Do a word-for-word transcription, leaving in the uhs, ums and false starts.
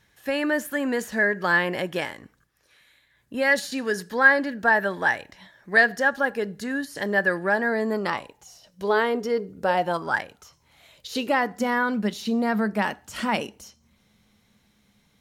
Famously misheard line again. Yes, she was blinded by the light, revved up like a deuce, another runner in the night. Blinded by the light. She got down, but she never got tight.